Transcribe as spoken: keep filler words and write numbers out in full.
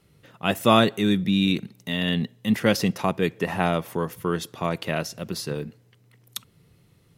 I thought it would be an interesting topic to have for a first podcast episode.